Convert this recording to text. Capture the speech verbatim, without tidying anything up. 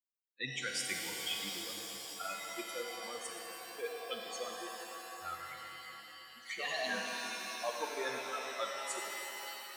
Interesting watch either way. Um, in terms of mindset, a bit undecided. Um, yeah. I'll probably end up, I'd sort of